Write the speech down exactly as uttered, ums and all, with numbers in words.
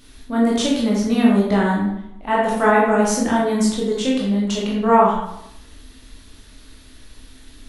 When the chicken is nearly done, add the fried rice and onions to the chicken and chicken broth.